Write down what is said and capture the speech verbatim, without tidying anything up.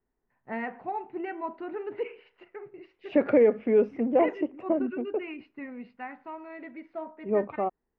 Ee, komple motorunu değiştirmişler. Şaka yapıyorsun Evet, gerçekten mi? motorunu değiştirmişler. Sonra öyle bir sohbet Yok eder.